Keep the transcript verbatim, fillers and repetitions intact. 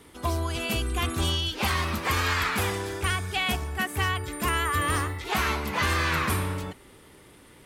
お絵かきやったかけっこサッカーやった